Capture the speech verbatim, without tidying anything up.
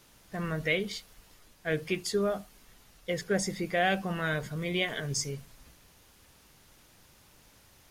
Tanmateix, el quítxua és classificada com a família en si.